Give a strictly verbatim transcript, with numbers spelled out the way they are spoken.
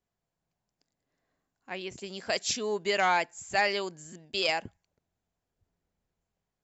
а если не хочу убирать салют сбер